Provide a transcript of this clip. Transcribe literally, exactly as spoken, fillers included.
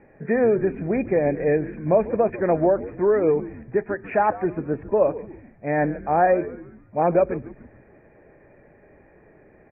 do this weekend is most of us are going to work through different chapters of this book, and I wound up in